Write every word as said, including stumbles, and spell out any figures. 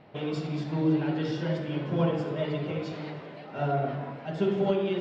City schools, and I just stressed the importance of education. Uh, I took four years